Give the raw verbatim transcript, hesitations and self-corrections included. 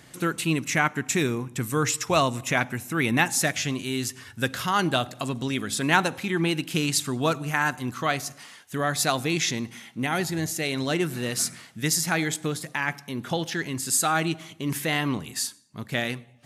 thirteen of chapter two to verse twelve of chapter three. And that section is the conduct of a believer. So now that Peter made the case for what we have in Christ through our salvation, now he's going to say, in light of this, this is how you're supposed to act in culture, in society, in families, okay?